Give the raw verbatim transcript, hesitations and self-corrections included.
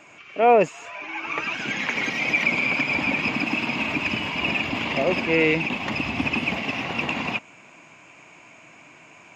Terus. Oke. Okay.